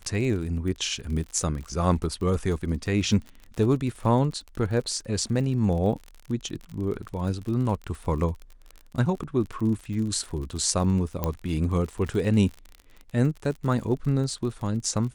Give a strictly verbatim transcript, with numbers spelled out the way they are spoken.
tale in which, amid some examples worthy of imitation, there will be found perhaps as many more which it were advisable not to follow. I hope it will prove useful to some without being hurtful to any, and that my openness will find some